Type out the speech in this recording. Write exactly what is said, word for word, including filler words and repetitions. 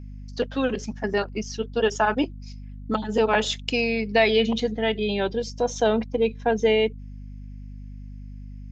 estrutura, assim, fazer estrutura, sabe? Mas eu acho que daí a gente entraria em outra situação que teria que fazer